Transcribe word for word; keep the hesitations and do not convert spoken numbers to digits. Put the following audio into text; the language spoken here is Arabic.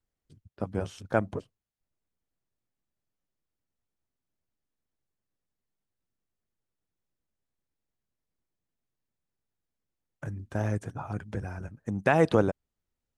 طب يلا كمل. انتهت الحرب العالمية، انتهت ولا